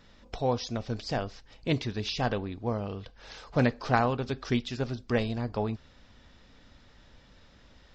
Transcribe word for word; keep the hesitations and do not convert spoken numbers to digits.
portion of himself into the shadowy world, when a crowd of the creatures of his brain are going